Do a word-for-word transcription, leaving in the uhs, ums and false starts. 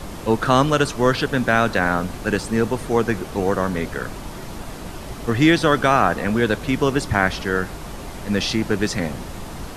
O come, let us worship and bow down. Let us kneel before the Lord our Maker. For he is our God, and we are the people of his pasture and the sheep of his hand.